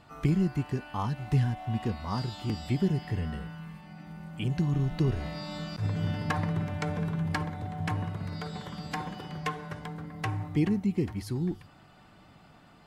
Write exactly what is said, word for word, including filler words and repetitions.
පෙරදිග ආධ්‍යාත්මික මාර්ගය විවර කරන ඉඳුරු දොර. පෙරදිග විසූ